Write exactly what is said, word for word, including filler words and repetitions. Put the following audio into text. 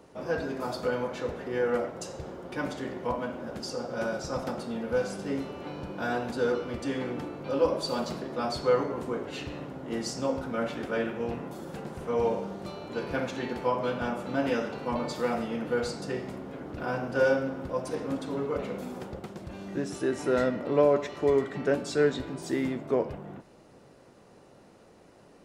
I'm head of the glassblowing workshop here at Chemistry Department at uh, Southampton University, and uh, we do a lot of scientific glassware, all of which is not commercially available for the Chemistry Department and for many other departments around the university. And um, I'll take you on a tour of the workshop. This is um, a large coiled condenser. As you can see, you've got